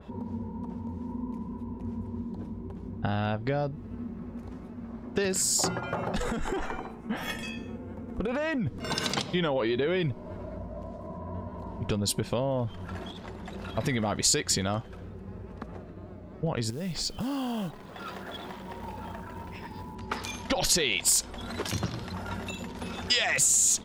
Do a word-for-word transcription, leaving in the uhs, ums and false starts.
I've got this. Put it in. You know what you're doing. You've done this before. I think it might be six, you know. What is this? Oh, got it. Yes.